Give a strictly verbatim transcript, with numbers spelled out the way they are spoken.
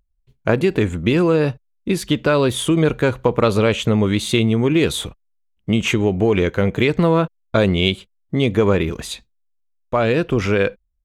Одетая в белое, и скиталась в сумерках по прозрачному весеннему лесу. Ничего более конкретного о ней не говорилось. Поэту же